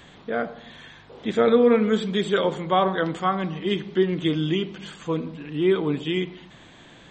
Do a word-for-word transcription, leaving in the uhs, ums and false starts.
Ja, die Verlorenen müssen diese Offenbarung empfangen. Ich bin geliebt von je und je.